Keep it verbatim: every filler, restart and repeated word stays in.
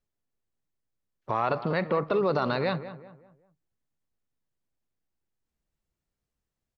भारत में टोटल बताना क्या?